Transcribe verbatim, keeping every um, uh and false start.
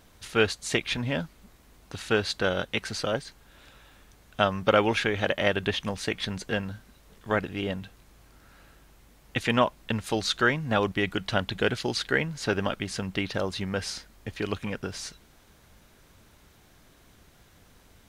first section here, the first uh, exercise, um, but I will show you how to add additional sections in right at the end. If you're not in full screen, now would be a good time to go to full screen, so there might be some details you miss if you're looking at this.